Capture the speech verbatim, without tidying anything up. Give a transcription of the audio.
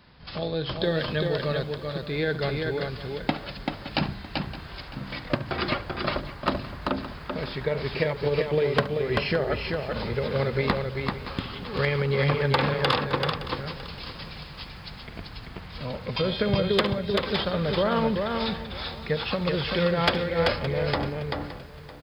all this dirt, and then we're going to put the air gun to it. Plus, you got to be careful with the blade. The blade is sharp. You don't want to be want to be ramming your hand in there. Oh, the first thing we're doing, we're doing this on the ground. Get some of this dirt out of here, and then.